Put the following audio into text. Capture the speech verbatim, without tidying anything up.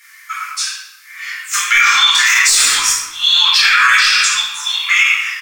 For behold, henceforth all generations will call me